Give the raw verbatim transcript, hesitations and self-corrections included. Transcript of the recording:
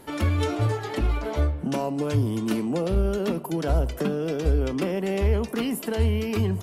Mamă, inimă curată, mereu prin străini